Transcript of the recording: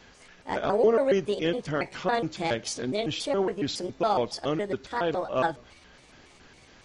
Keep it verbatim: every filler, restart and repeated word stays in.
I want to read the entire context and then share with you some thoughts under the title of